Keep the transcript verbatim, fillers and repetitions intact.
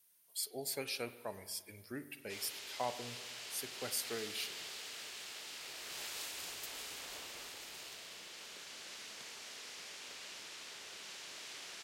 also show promise in root-based carbon sequestration.